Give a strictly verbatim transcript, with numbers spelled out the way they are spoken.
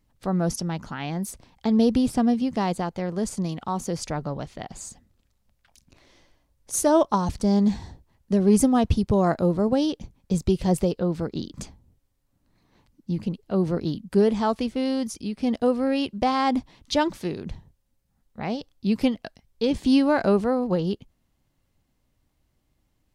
for most of my clients, and maybe some of you guys out there listening also struggle with this. So often, the reason why people are overweight is because they overeat. You can overeat good, healthy foods. You can overeat bad junk food, right? You can, if you are overweight,